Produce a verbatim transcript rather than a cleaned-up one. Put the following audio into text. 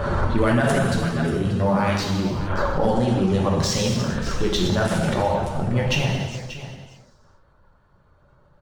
You are nothing to me, nor I to you. Only we live on the same earth, which is nothing at all, a mere chance.